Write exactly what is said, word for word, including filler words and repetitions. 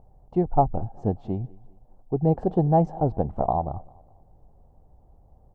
"Dear papa," said she, "would make such a nice husband for Alma."